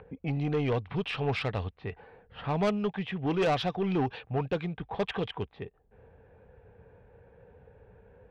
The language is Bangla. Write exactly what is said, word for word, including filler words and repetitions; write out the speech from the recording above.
ইঞ্জিনে এই অদ্ভুত সমস্যাটা হচ্ছে, সামান্য কিছু বলে আশা করলেও মনটা কিন্তু খচখচ করছে।